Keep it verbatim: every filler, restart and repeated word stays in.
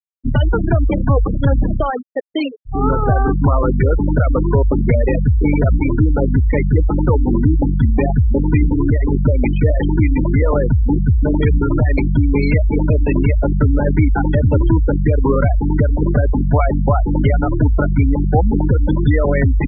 Банком пешком стой, ты. Назад молодежь, работа погорят. И я приду на дискотеку, чтобы увидеть тебя. Но ты меня не замечаешь или делаешь вид. Но между нами химия, и это не остановить. Это чувство первый раз, сердце так бывает. Я на утро и не помню, что ты делаем.